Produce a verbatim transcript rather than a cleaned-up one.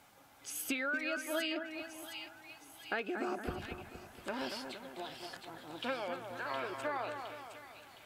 Seriously? I give up.